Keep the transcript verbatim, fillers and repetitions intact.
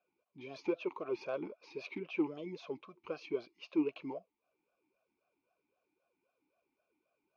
D'une stature colossale, ces sculptures humaines sont toutes précieuses historiquement.